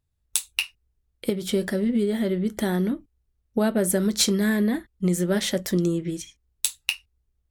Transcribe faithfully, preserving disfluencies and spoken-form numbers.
Ebicweka bibiri ahari bitaano waabazamu kinaana niziba ashatu n'ibiri.